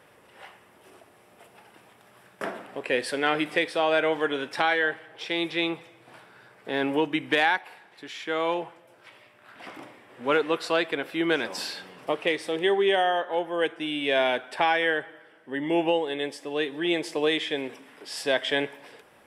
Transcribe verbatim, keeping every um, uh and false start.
Okay, so now he takes all that over to the tire changing, and we'll be back to show what it looks like in a few minutes. Okay, so here we are over at the uh, tire removal and installa reinstallation section.